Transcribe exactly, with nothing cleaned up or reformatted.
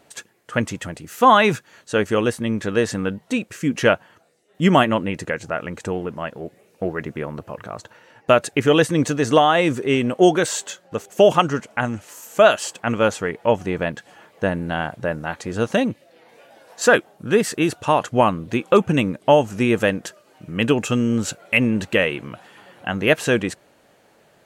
twenty twenty-five. So if you're listening to this in the deep future, you might not need to go to that link at all. It might al- already be on the podcast. But if you're listening to this live in August, the four hundred first anniversary of the event, then uh, then that is a thing. So, this is part one, the opening of the event, Middleton's Endgame. And the episode is